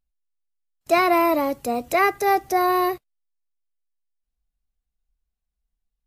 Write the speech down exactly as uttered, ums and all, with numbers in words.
Da da da da da da da.